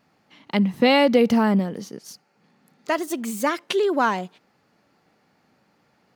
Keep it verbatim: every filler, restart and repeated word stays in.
and fair data analysis. That is exactly why